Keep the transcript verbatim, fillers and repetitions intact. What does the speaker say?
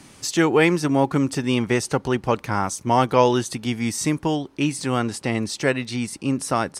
Stuart Weems and welcome to the Investopoly podcast. My goal is to give you simple, easy to understand strategies, insights